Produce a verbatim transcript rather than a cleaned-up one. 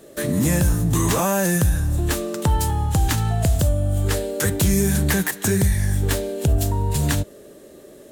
Не бывает таких, как ты.